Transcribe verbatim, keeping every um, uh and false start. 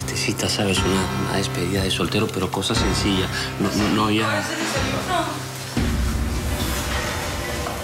Este cita, ¿sabes? Una, una despedida de soltero, pero cosa sencilla. No, no, no había...